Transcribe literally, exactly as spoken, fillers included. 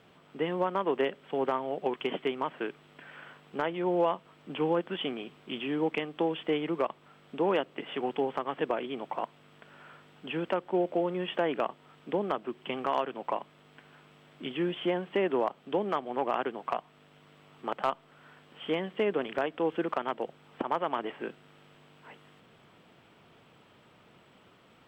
電話などで相談をお受けしています。内容は上越市に移住を検討しているが、どうやって仕事を探せばいいのか、住宅を購入したいがどんな物件があるのか、移住支援制度はどんなものがあるのか、また支援制度に該当するかなど様々です。